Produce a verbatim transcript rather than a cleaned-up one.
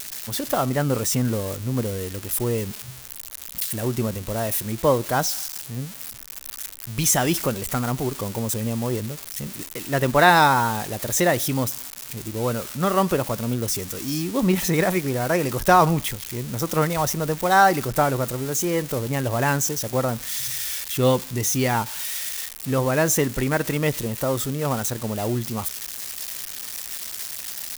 Como yo estaba mirando recién los números de lo que fue la última temporada de F M I Podcast, ¿sí? vis a vis con el Standard and Poor's, con cómo se venían moviendo, ¿sí? La temporada, la tercera dijimos, tipo, bueno, no rompe los cuatro mil doscientos. Y vos mirás el gráfico y la verdad que le costaba mucho, ¿sí? Nosotros veníamos haciendo temporada y le costaba los cuatro mil doscientos, venían los balances, ¿se acuerdan? Yo decía, los balances del primer trimestre en Estados Unidos van a ser como la última